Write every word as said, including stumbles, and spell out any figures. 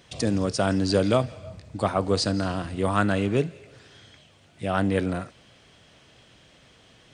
تن وصان زلو غو حغوسنا يوحنا يبل يعني لنا